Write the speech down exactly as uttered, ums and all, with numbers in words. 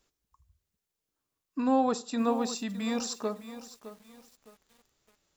новости новосибирска